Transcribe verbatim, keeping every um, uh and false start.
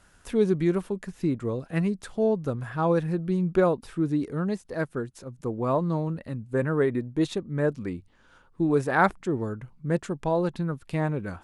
through the beautiful cathedral, and he told them how it had been built through the earnest efforts of the well-known and venerated Bishop Medley, who was afterward Metropolitan of Canada.